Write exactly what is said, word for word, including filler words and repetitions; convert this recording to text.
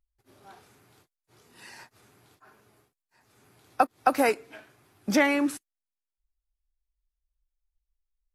Okay, James.